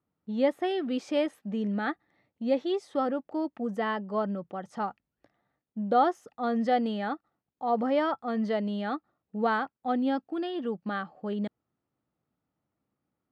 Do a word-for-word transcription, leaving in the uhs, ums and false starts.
यसै विशेष दिनमा यही स्वरूपको पूजा गर्नुपर्छ। दश अञ्जनेय, अभय अञ्जनेय वा अन्य कुनै रूपमा होइन।